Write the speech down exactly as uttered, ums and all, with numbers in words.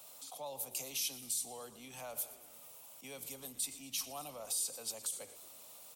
qualifications, Lord, you have you have given to each one of us as expectations.